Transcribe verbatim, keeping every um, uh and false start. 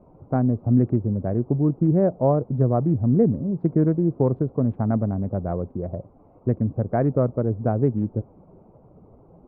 पाकिस्तान ने इस हमले की जिम्मेदारी कबूल की है और जवाबी हमले में सिक्योरिटी फोर्सेस को निशाना बनाने का दावा किया है, लेकिन सरकारी तौर पर इस दावे की